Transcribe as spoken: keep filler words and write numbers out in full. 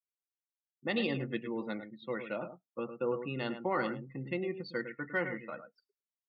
Many individuals and consortia, both Philippine and foreign, continue to search for treasure sites.